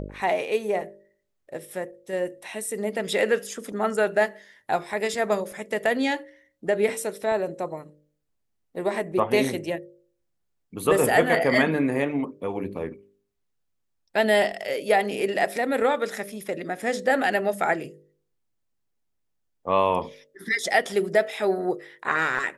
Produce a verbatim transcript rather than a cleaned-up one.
حقيقية، فتحس ان انت مش قادر تشوف المنظر ده او حاجة شبهه في حتة تانية. ده بيحصل فعلا طبعا، الواحد صحيح. بيتاخد يعني. بالظبط، بس الفكرة انا كمان ان هي الم... قولي طيب. انا يعني الافلام الرعب الخفيفة اللي ما فيهاش دم انا موافقة عليها، اه ما فيهاش قتل وذبح و